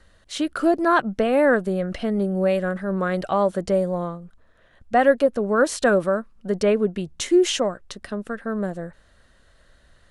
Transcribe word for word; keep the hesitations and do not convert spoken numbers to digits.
She could not bear the impending weight on her mind all the day long. Better get the worst over. The day would be too short to comfort her mother.